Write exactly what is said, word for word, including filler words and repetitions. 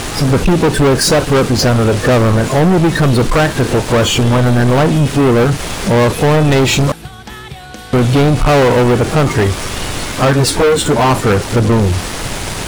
of the people to accept representative government only becomes a practical question when an enlightened ruler or a foreign nation would gain power over the country are disposed to offer it the boon.